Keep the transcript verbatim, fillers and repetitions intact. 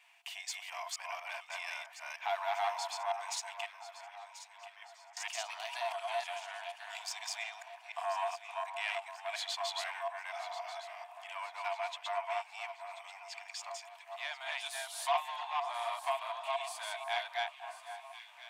Keys we off, man, on that Bentley, high ride house, speaking. Kelly, I know, music is real. Again, I'm a songwriter, you know, I know how much about me, let's get started. Yeah, man, just follow, uh, follow Keys at